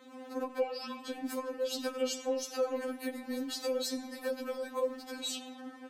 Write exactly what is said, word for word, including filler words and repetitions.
Propòsits, informes de resposta a requeriments de la Sindicatura de Comptes.